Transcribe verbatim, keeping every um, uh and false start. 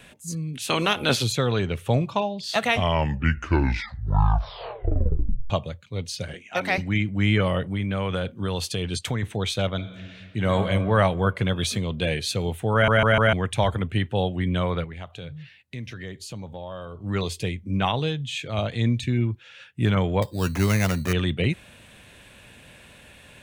So not necessarily the phone calls. Okay. Um, because public, let's say. I okay. mean, we we are we know that real estate is twenty-four seven, you know, and we're out working every single day. So if we're at, we're talking to people, we know that we have to integrate some of our real estate knowledge uh, into, you know, what we're doing on a daily basis.